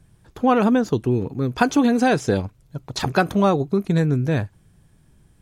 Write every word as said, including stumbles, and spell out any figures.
통화를 하면서도 판촉 행사였어요. 잠깐 통화하고 끊긴 했는데